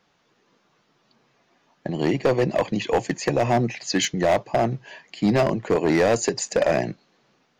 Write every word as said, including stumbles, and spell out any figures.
Ein reger, wenn auch nicht offizieller Handel zwischen Japan, China und Korea setzte ein.